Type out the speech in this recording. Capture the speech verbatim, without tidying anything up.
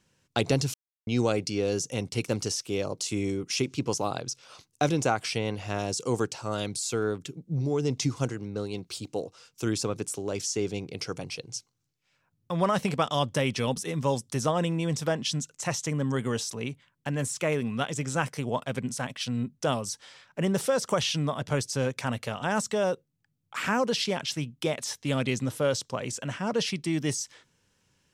identify new ideas and take them to scale to shape people's lives. Evidence Action has, over time, served more than two hundred million people through some of its life-saving interventions. And when I think about our day jobs, it involves designing new interventions, testing them rigorously, and then scaling them. That is exactly what Evidence Action does. And in the first question that I posed to Kanika, I ask her, how does she actually get the ideas in the first place? And how does she do this